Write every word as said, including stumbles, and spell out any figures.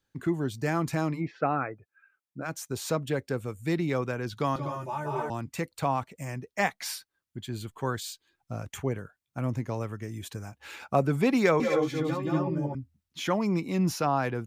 Vancouver's downtown east side. That's the subject of a video that has gone, gone viral on TikTok and X, which is, of course, uh, Twitter. I don't think I'll ever get used to that. Uh, the video shows a young woman showing the inside of